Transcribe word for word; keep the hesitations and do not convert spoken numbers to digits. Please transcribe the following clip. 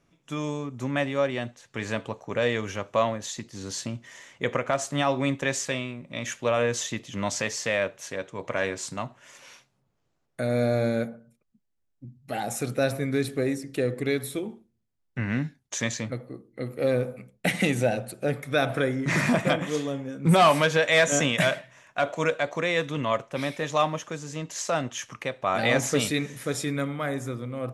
do, do Médio Oriente, por exemplo, a Coreia, o Japão, esses sítios assim. Eu por acaso tinha algum interesse em, em explorar esses sítios. Não sei se é, se é a tua praia, se não. Ah, pá, acertaste em dois países, que é a Coreia do Sul. Uhum. Sim, sim. A co- a- a- exato, a que dá para ir tranquilamente. Não, mas é assim, Ah, a, a, Core- a Coreia do Norte também tens lá umas coisas interessantes, porque é pá, é não, assim. fascina- fascina-me mais a do Norte.